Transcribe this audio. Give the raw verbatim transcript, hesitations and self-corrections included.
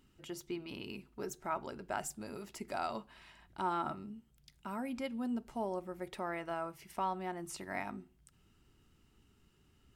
Just Be Me was probably the best move to go. Um, Ari did win the poll over Victoria, though, if you follow me on Instagram.